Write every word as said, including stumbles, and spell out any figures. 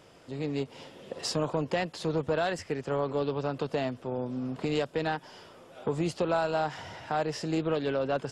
Quindi sono contento soprattutto per Aris che ritrova il gol dopo tanto tempo, quindi appena ho visto la, la Aris libero gliel'ho data